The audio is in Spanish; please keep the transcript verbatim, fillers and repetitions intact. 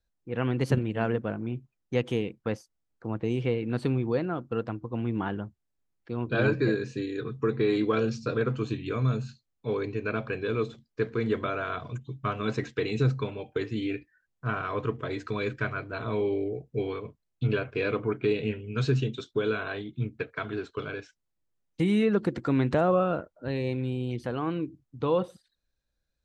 y realmente es admirable para mí, ya que, pues, como te dije, no soy muy bueno, pero tampoco muy malo. Tengo Claro, como es que, que sí, porque igual saber otros idiomas o intentar aprenderlos te pueden llevar a, a nuevas experiencias, como pues ir a otro país como es Canadá o, o Inglaterra, porque en- no sé si en tu escuela hay intercambios escolares. sí, lo que te comentaba, eh, en mi salón, dos.